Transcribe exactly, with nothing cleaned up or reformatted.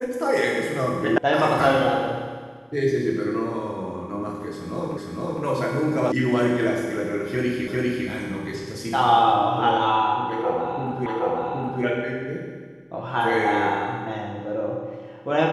Está bien, es una horrible. Está bien para pasar el rato. Sí, sí, sí, pero no, no más que eso, ¿no? Eso, ¿no? No, o sea, nunca va a ir igual que la, que la trilogía original, original, ¿no? Que es así. No, ojalá. Culturalmente. Ojalá. Pero, bueno,